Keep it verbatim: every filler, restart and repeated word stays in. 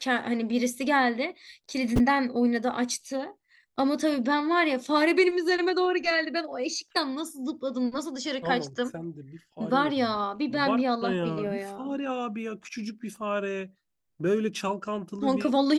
hani birisi geldi, kilitinden oynadı, açtı. Ama tabii ben var ya, fare benim üzerime doğru geldi. Ben o eşikten nasıl zıpladım, nasıl dışarı Oğlum kaçtım. sen de bir fare Var ya. ya bir ben bir Abartma Allah ya. biliyor Bir ya. fare abi ya. Küçücük bir fare. Böyle çalkantılı Kanka bir vallahi